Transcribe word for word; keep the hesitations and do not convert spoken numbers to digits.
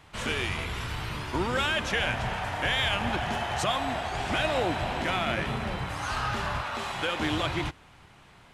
Ratchet, and some metal guy. They'll be lucky.